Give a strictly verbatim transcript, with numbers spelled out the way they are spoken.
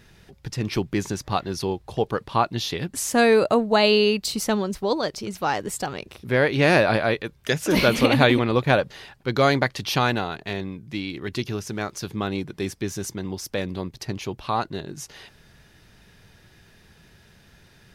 potential business partners or corporate partnerships. So a way to someone's wallet is via the stomach. Very, yeah, I, I guess that's what, how you want to look at it. But going back to China and the ridiculous amounts of money that these businessmen will spend on potential partners,